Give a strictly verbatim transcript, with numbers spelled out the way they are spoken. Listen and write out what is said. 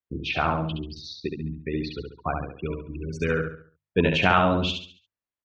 the challenges that you face with climate feel for you? Has there been a challenge